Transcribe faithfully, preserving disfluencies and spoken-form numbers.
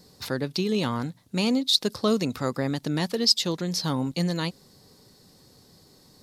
Ferd of DeLeon managed the clothing program at the Methodist Children's Home in the nineteen